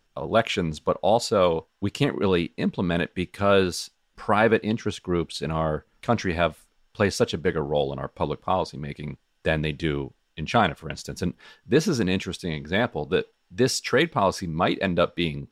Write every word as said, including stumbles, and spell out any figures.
elections, but also we can't really implement it because private interest groups in our country have played such a bigger role in our public policy making than they do in China, for instance. And this is an interesting example that this trade policy might end up being